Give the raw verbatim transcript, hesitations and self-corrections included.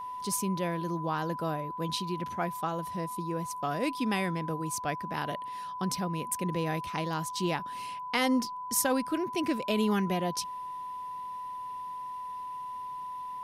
Jacinda a little while ago when she did a profile of her for U S Vogue. You may remember we spoke about it on Tell Me It's Going to Be Okay last year. And so we couldn't think of anyone better to